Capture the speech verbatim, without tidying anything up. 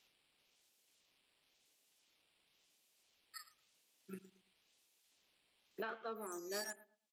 لأ طبعًا، لا.